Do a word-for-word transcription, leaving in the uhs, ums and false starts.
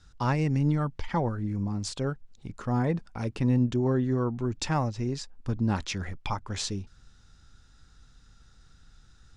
"I am in your power, you monster," he cried. "I can endure your brutalities, but not your hypocrisy."